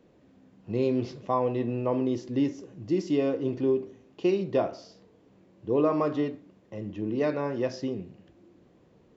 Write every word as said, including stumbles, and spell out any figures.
names found in the nominees' list this year include Kay Das Dollah Majid and Juliana Yasin